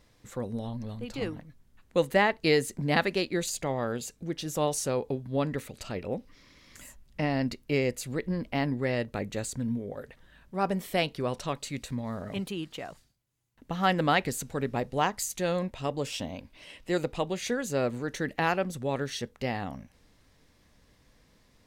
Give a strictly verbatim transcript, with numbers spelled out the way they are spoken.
for a long, long they time. They do. Well, that is Navigate Your Stars, which is also a wonderful title. And it's written and read by Jessamine Ward. Robin, thank you. I'll talk to you tomorrow. Indeed, Jo. Behind the Mic is supported by Blackstone Publishing. They're the publishers of Richard Adams' Watership Down.